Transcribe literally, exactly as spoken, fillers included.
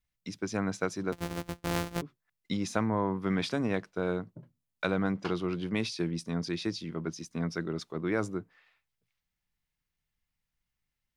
i specjalne stacje dla i samo wymyślenie, jak te elementy rozłożyć w mieście, w istniejącej sieci wobec istniejącego rozkładu jazdy,